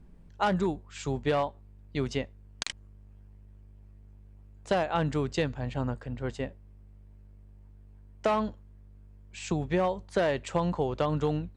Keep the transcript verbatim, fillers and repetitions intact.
按住鼠标右键，再按住键盘上的 Ctrl 键。当鼠标在窗口当中